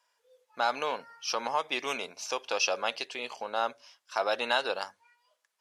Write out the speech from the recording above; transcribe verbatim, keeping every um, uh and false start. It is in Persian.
ممنون. شماها بیرونین. صبح تا شب. من که تو این خونم خبری ندارم.